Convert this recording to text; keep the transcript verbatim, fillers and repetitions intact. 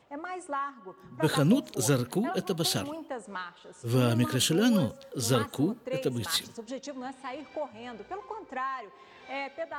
בחנות זרקו את הבשר, והמקרה שלנו זרקו את הביצים.